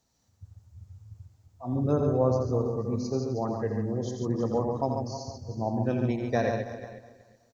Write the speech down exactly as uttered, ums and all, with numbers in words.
Another was the producers wanted more stories about Thomas, the nominal main character.